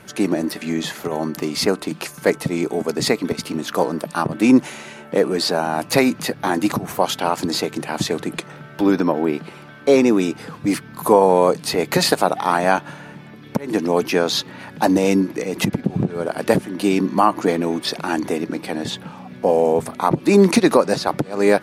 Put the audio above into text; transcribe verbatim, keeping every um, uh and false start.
Game interviews from the Celtic victory over the second best team in Scotland, Aberdeen. It was a tight and equal first half. In the second half, Celtic blew them away. Anyway, we've got uh, Christopher Aya, Brendan Rodgers, and then uh, two people who are at a different game, Mark Reynolds and Derek McInnes of Aberdeen. Could have got this up earlier.